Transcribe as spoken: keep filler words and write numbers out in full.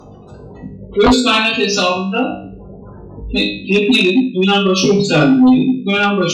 Öz kaynak hesabında F P'nin dönem başı yükseldiğini, dönem başı